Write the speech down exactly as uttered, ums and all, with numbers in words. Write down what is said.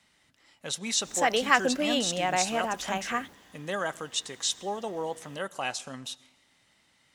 สวัสดีค่ะคุณผู้หญิงมีอะไรให้รับใช้คะIn their efforts to explore the world from their classrooms